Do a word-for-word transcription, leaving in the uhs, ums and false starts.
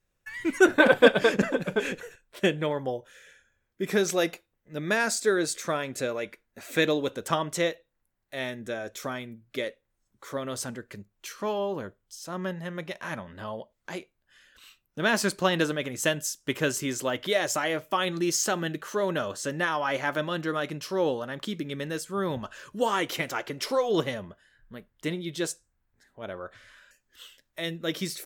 than normal. Because, like, the Master is trying to, like, fiddle with the Tomtit and uh, try and get Kronos under control or summon him again. I don't know. I The Master's plan doesn't make any sense because he's like, yes, I have finally summoned Kronos and now I have him under my control and I'm keeping him in this room. Why can't I control him? I'm like, didn't you just... Whatever. And, like, he's